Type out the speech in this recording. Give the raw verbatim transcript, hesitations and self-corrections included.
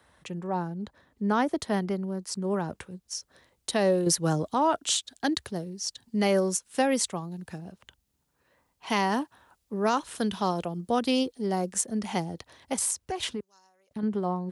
and round, neither turned inwards nor outwards, toes well arched and closed, nails very strong and curved. Hair rough and hard on body, legs and head, especially wiry and long